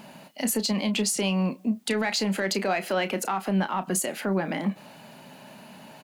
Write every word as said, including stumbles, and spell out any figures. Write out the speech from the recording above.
is such an interesting direction for it to go. I feel like it's often the opposite for women.